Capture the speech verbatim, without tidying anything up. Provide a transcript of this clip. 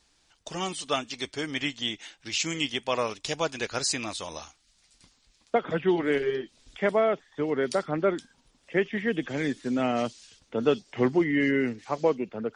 쿠란 수단 지게 페미리기 리슈니기 바라 개바딘데 가르시나서라 딱 가지고래 개바서래 딱 한달 개추셔도 가능했으나 단다 돌보 학바도 단다